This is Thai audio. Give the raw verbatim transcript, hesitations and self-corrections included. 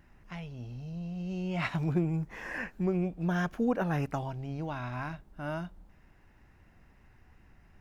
ไอ้มึงมึงมาพูดอะไรตอนนี้วะฮะ